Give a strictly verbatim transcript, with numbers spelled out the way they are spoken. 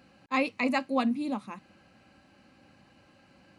ไอไอจะกวนพี่เหรอคะ